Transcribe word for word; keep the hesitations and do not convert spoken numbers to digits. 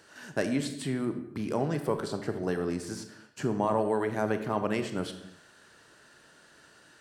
that used to be only focused on triple A releases to a model where we have a combination of